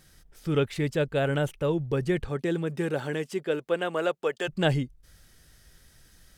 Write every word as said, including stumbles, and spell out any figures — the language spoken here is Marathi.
सुरक्षेच्या कारणास्तव बजेट हॉटेलमध्ये राहण्याची कल्पना मला पटत नाही.